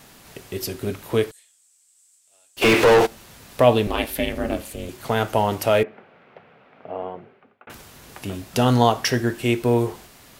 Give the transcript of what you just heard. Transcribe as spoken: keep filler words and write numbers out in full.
It's a good quick capo. Probably my favorite of the clamp-on type. Um, the Dunlop trigger capo